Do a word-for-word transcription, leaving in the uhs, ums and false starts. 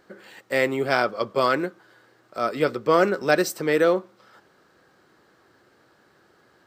and you have a bun. Uh, you have the bun, lettuce, tomato,